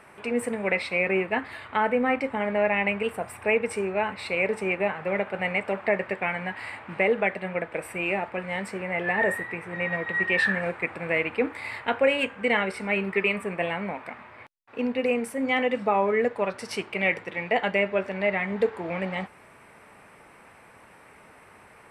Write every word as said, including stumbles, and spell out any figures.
ടീംസിനും കൂടെ ഷെയർ ചെയ്യുക. ആദ്യമായിട്ട് കാണുന്നവരാണെങ്കിൽ സബ്സ്ക്രൈബ് ചെയ്യുക, ഷെയർ ചെയ്യുക. അതോടൊപ്പം തന്നെ തൊട്ടടുത്ത് കാണുന്ന ബെൽ ബട്ടണും കൂടെ പ്രസ് ചെയ്യുക. അപ്പോൾ ഞാൻ ചെയ്യുന്ന എല്ലാ റെസിപ്പീസിൻ്റെയും നോട്ടിഫിക്കേഷൻ നിങ്ങൾക്ക് കിട്ടുന്നതായിരിക്കും. അപ്പോൾ ഈ ഇതിനാവശ്യമായ ഇൻഗ്രീഡിയൻസ് എന്തെല്ലാം നോക്കാം. ഇൻഗ്രീഡിയൻസ് ഞാനൊരു ബൗളിൽ കുറച്ച് ചിക്കൻ എടുത്തിട്ടുണ്ട്. അതേപോലെ തന്നെ രണ്ട് കൂണ് ഞാൻ